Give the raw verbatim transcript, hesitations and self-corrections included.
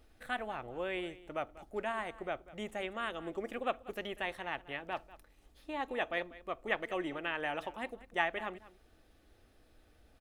คาดหวังเว้ยแต่แบบพอกูได้กูแบบดีใจมากอะมึงกูไม่คิดว่าแบบกูจะดีใจขนาดเนี้ยแบบเฮียกูอยากไปแบบกูอยากไปเกาหลีมานานแล้วแล้วเขาก็ให้กูย้ายไปทำ